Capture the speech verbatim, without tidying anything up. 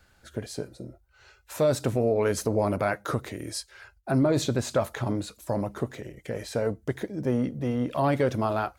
criticism. First of all is the one about cookies. And most of this stuff comes from a cookie. Okay, so the, the I go to my lap